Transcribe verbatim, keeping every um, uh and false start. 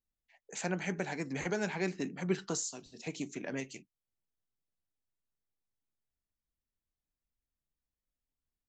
فانا بحب الحاجات دي، بحب انا الحاجات اللي بحب القصه اللي بتتحكي في الاماكن.